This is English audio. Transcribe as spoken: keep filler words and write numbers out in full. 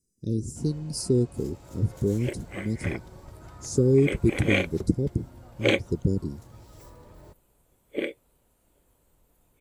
A thin circle of bright metal showed between the top and the body.